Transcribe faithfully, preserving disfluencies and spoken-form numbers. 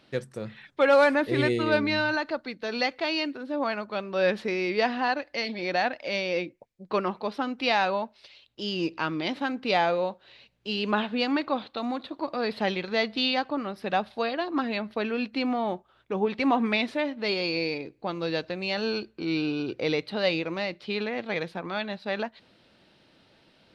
¿cierto? Pero bueno, sí le tuve miedo a Eh, la capital de acá y entonces, bueno, cuando decidí viajar, emigrar, eh, conozco Santiago y amé Santiago y más bien me costó mucho co- eh, salir de allí a conocer afuera, más bien fue el último, los últimos meses de cuando ya tenía el, el el hecho de irme de Chile, regresarme a Venezuela